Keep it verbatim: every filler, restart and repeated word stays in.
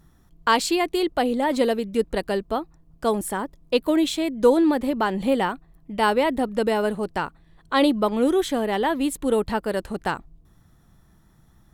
आशियातील पहिला जलविद्युत प्रकल्प कंसात एकोणीसशे दोन मध्ये बांधलेला डाव्या धबधब्यावर होता आणि बंगळुरू शहराला वीजपुरवठा करत होता.